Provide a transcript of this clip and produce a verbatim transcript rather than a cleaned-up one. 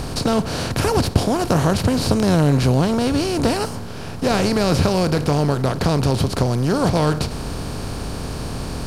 know kind of what's pulling at their heartstrings, something they're enjoying maybe, Dana? Yeah, email us hello at deck the hallmark dot com. Tell us what's calling your heart.